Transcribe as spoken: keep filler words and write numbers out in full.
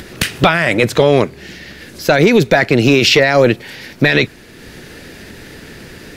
Bang, it's gone. So he was back in here, showered, manic.